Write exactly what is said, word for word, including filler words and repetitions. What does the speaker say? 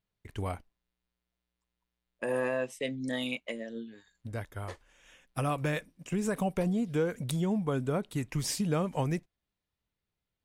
avec toi? Euh, féminin, elle. D'accord. Alors, ben, tu es accompagné de Guillaume Boldoc, qui est aussi là. On est